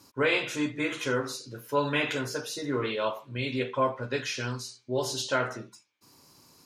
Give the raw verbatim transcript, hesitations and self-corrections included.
Raintree Pictures, the filmmaking subsidiary of MediaCorp Productions, was started.